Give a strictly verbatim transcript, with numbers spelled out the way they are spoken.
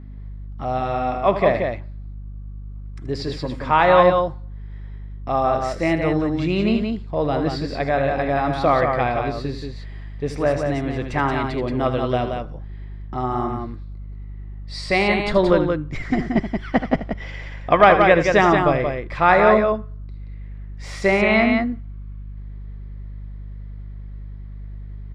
Uh, okay. okay. This, this is from, from Kyle. Uh, uh, Standalingini. Hold on, this is, I gotta, I gotta, I'm sorry, Kyle. This is, this last name is Italian to another level. Um, Santolin. All right, we got a sound bite. Kyle. San.